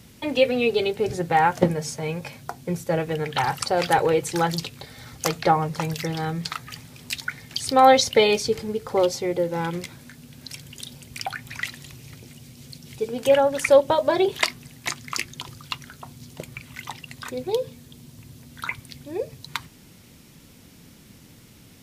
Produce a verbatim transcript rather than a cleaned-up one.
And giving your guinea pigs a bath in the sink instead of in the bathtub. That way it's less like daunting for them. Smaller space, you can be closer to them. Did we get all the soap out, buddy? Did we? Hmm?